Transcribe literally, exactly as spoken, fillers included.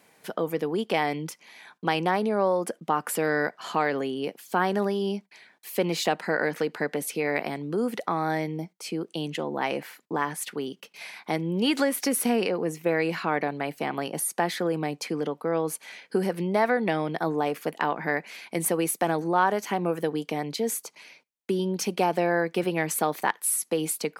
over the weekend, my nine-year-old boxer Harley finally finished up her earthly purpose here and moved on to angel life last week. And needless to say, it was very hard on my family, especially my two little girls who have never known a life without her. And so we spent a lot of time over the weekend just being together, giving ourselves that space to